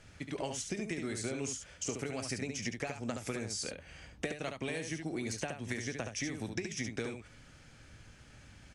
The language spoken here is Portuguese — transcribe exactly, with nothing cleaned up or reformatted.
aos trinta e dois anos, sofreu um acidente de carro na França. Tetraplégico em estado vegetativo desde então,